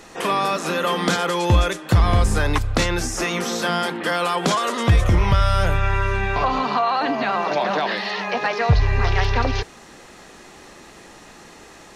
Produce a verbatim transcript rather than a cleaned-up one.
Closet, don't matter what it costs. Anything to see you shine, girl. I wanna make you mine. Oh no! Come on, no. Tell me. If I don't, I might not come.